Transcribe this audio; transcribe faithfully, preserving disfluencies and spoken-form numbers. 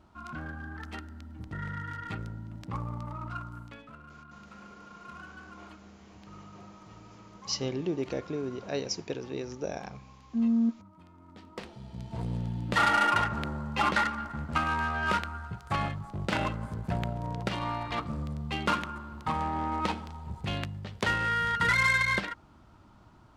Все люди как люди, а я суперзвезда.